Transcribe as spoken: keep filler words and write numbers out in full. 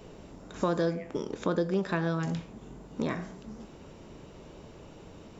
for the for the green colour one ya